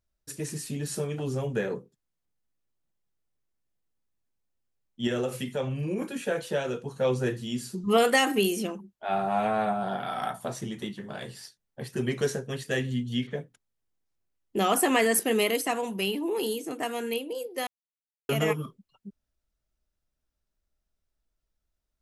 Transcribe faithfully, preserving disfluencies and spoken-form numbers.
que esses filhos são ilusão dela. E ela fica muito chateada por causa disso. WandaVision. Ah, facilitei demais. Mas também com essa quantidade de dica. Nossa, mas as primeiras estavam bem ruins, não estavam nem me dando. Era...